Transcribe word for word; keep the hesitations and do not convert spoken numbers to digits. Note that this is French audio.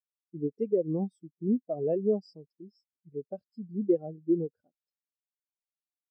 Il est également soutenu par l'Alliance centriste et le Parti libéral-démocrate.